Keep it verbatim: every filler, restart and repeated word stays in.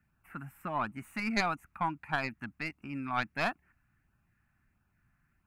for the side. You see how it's concaved a bit in like that?